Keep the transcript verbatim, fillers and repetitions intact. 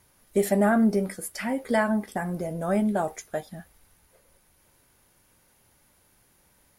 Wir vernahmen den kristallklaren Klang der neuen Lautsprecher.